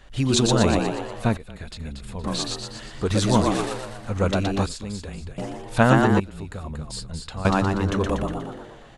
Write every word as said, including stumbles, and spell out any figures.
He was away, faggot-cutting in the forest, but his wife, a ruddy, bustling dame, found the needful garments and tied them into a bubble.